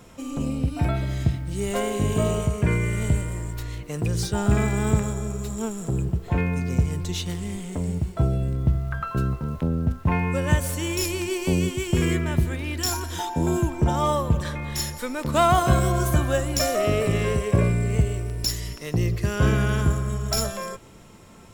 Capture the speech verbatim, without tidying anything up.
Yeah, and the sun began to shine. Well, I see my freedom, ooh, Lord, from across the way, and it comes